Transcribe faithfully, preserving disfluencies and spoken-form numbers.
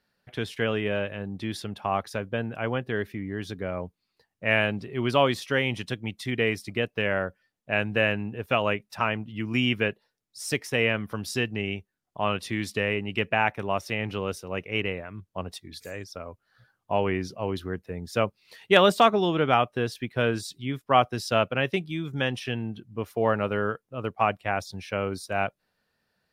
to Australia and do some talks. I've been, I went there a few years ago, and it was always strange. It took me two days to get there, and then it felt like time. You leave at six a.m. from Sydney on a Tuesday, and you get back in Los Angeles at like eight a.m. on a Tuesday. So always, always weird things. So yeah, let's talk a little bit about this, because you've brought this up, and I think you've mentioned before in other, other podcasts and shows that